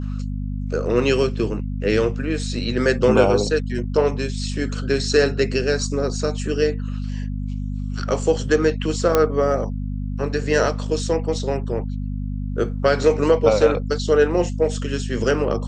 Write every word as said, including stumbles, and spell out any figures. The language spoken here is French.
Euh, On y retourne. Et en plus, ils mettent dans la Bah ouais. recette une tonne de sucre, de sel, des graisses na- saturées. À force de mettre tout ça, bah, on devient accro sans qu'on se rende compte. Euh, par exemple, moi, perso- Bah, personnellement, je pense que je suis vraiment accro.